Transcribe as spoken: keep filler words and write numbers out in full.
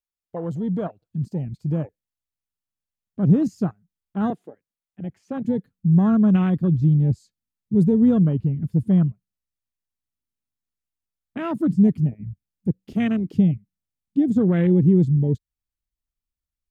but was rebuilt and stands today. But his son, Alfred, an eccentric, monomaniacal genius, was the real making of the family. Alfred's nickname, the Cannon King, gives away what he was most